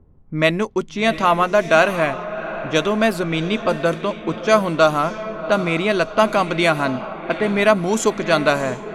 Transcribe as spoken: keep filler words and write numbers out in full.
ਮੈਨੂੰ ਉੱਚੀਆਂ ਥਾਵਾਂ ਦਾ ਡਰ ਹੈ। ਜਦੋਂ ਮੈਂ ਜ਼ਮੀਨੀ ਪੱਧਰ ਤੋਂ ਉੱਚਾ ਹੁੰਦਾ ਹਾਂ ਤਾਂ ਮੇਰੀਆਂ ਲੱਤਾਂ ਕੰਬਦੀਆਂ ਹਨ ਅਤੇ ਮੇਰਾ ਮੂੰਹ ਸੁੱਕ ਜਾਂਦਾ ਹੈ।